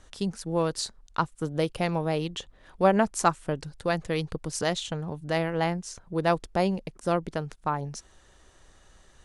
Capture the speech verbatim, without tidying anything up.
king's wards after they came of age were not suffered to enter into possession of their lands without paying exorbitant fines.